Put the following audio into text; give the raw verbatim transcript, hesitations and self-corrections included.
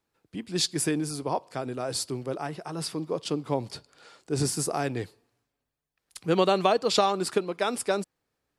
Biblisch gesehen ist es überhaupt keine Leistung, weil eigentlich alles von Gott schon kommt. Das ist das eine. Wenn wir dann weiterschauen, das können wir ganz, ganz